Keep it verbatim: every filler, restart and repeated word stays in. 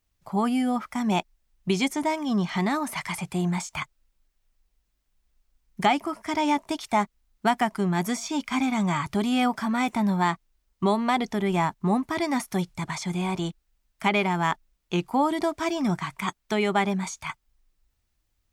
交友を深め、美術談義に花を咲かせていました。外国からやってきた若く貧しい彼らがアトリエを構えたのは、モンマルトルやモンパルナスといった場所であり、彼らはエコール・ド・パリの画家と呼ばれました。